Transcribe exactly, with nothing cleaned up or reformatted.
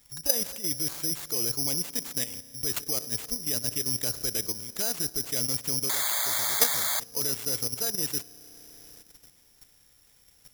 W Gdańskiej Wyższej Szkole Humanistycznej bezpłatne studia na kierunkach pedagogika ze specjalnością doradztwo zawodowe oraz zarządzanie ze